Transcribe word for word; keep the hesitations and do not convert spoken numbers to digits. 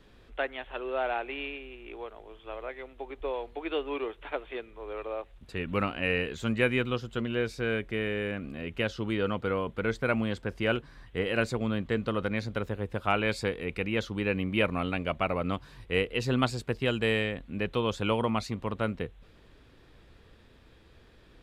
montaña a saludar a Ali y bueno, pues la verdad que un poquito un poquito duro está siendo, de verdad. Sí, bueno, eh, son ya diez los ocho mil eh, que, eh, que has subido, ¿no? Pero pero este era muy especial, eh, era el segundo intento, lo tenías entre ceja y cejales, eh, querías subir en invierno al Nanga Parbat, ¿no? Eh, ¿Es el más especial de, de todos, el logro más importante?